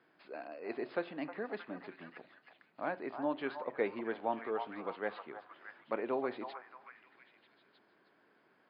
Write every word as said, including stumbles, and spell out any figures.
uh, it, it's such an encouragement to people. Right? It's not just, okay, here is one person who was rescued. But it always, it's